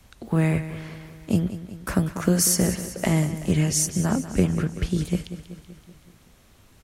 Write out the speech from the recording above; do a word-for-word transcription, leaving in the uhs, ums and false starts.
were inconclusive and it has not been repeated.